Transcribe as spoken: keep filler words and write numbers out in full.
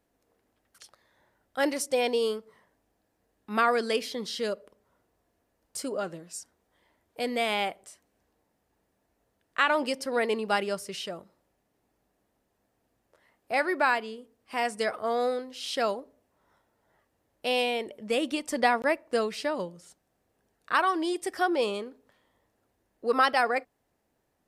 understanding my relationship to others, and that I don't get to run anybody else's show. Everybody has their own show, and they get to direct those shows. I don't need to come in with my direct